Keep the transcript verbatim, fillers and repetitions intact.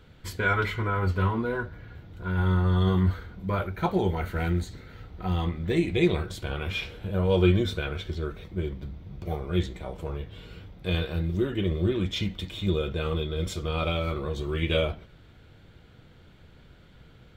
Spanish when I was down there, um, but a couple of my friends, um, they they learned Spanish. Well, they knew Spanish because they were they were born and raised in California, and, and we were getting really cheap tequila down in Ensenada and Rosarita.